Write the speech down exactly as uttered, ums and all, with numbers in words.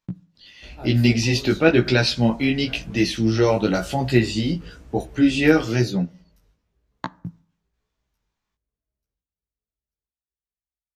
Il n'existe pas de classement unique des sous-genres de la fantasy pour plusieurs raisons.